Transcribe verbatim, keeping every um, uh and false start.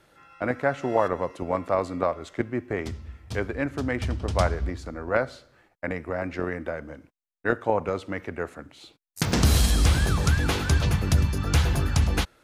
and a cash reward of up to one thousand dollars could be paid if the information provided leads to an arrest and a grand jury indictment. Your call does make a difference.